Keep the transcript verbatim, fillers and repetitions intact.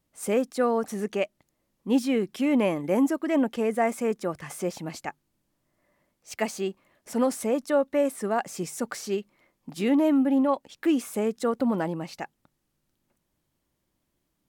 成長を続け、にじゅうきゅうねん連続での経済成長を達成しました。しかし、その成長ペースは失速し、じゅうねんぶりの低い成長ともなりました。